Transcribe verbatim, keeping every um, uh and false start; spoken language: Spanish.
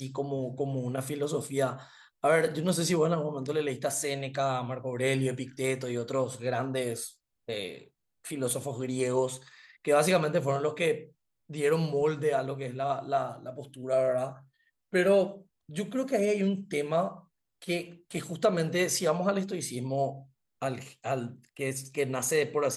así como, como una filosofía. A ver, yo no sé si vos en algún momento le leíste a Séneca, a Marco Aurelio, Epicteto y otros grandes eh, filósofos griegos, que básicamente fueron los que dieron molde a lo que es la, la, la postura, ¿verdad? Pero yo creo que ahí hay un tema que, que justamente, si vamos al estoicismo, al, al, que, es, que nace, por así